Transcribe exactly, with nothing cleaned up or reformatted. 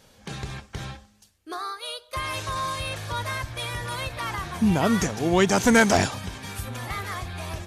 なんで思い出せねえんだよ。